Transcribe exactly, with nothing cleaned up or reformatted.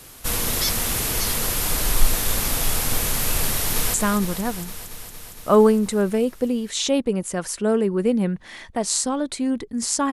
Sound whatever. Owing to a vague belief shaping itself slowly within him that solitude and silence